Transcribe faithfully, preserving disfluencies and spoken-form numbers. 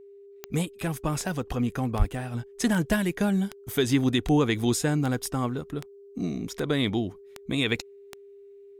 Mais quand vous pensez à votre premier compte bancaire, tu sais, dans le temps à l'école, là, vous faisiez vos dépôts avec vos scènes dans la petite enveloppe. Là. Hum, c'était bien beau. Mais avec